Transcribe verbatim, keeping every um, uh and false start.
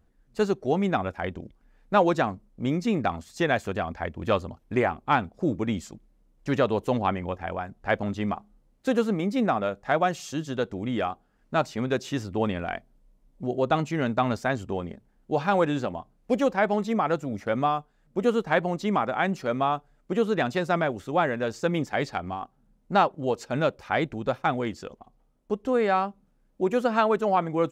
这是国民党的台独。那我讲民进党现在所讲的台独叫什么？两岸互不隶属，就叫做中华民国台湾、台澎金马，这就是民进党的台湾实质的独立啊。那请问这七十多年来，我我当军人当了三十多年，我捍卫的是什么？不就台澎金马的主权吗？不就是台澎金马的安全吗？不就是两千三百五十万人的生命财产吗？那我成了台独的捍卫者吗？不对啊，我就是捍卫中华民国的